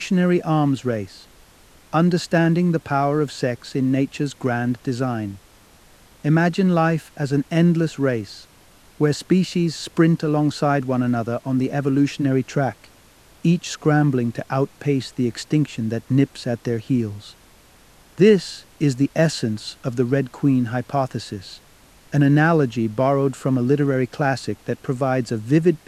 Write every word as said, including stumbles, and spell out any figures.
Reactionary Arms Race. Understanding the power of sex in nature's grand design. Imagine life as an endless race, where species sprint alongside one another on the evolutionary track, each scrambling to outpace the extinction that nips at their heels. This is the essence of the Red Queen hypothesis, an analogy borrowed from a literary classic that provides a vivid